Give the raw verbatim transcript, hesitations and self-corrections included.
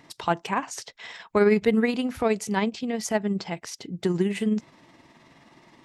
podcast, where we've been reading Freud's nineteen oh seven text, Delusions